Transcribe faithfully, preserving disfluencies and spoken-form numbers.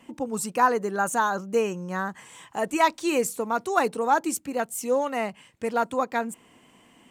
gruppo musicale della Sardegna, eh, ti ha chiesto: ma tu hai trovato ispirazione per la tua canzone